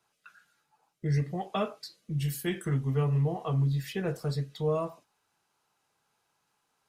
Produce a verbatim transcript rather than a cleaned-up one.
Je prends acte du fait que le Gouvernement a modifié la trajectoire.